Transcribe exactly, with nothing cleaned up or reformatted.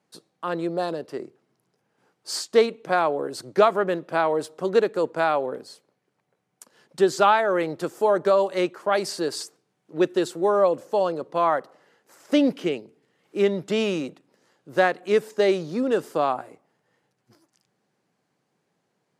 on humanity. State powers, government powers, political powers, desiring to forego a crisis with this world falling apart, thinking, indeed, that if they unify,